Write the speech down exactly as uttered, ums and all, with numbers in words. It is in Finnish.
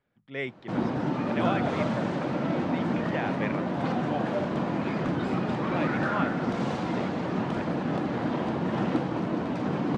leikkimässä. Ne on aika innoissaan. Ei mitään verrattuna. Kaikin maailmassa.